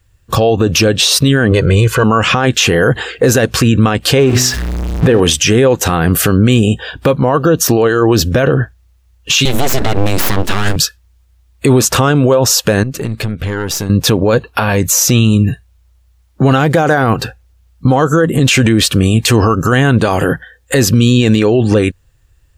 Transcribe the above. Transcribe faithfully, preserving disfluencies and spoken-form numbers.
Recall the judge sneering at me from her high chair as I plead my case. There was jail time for me, but Margaret's lawyer was better. She visited me sometimes. It was time well spent in comparison to what I'd seen. When I got out, Margaret introduced me to her granddaughter as me and the old lady.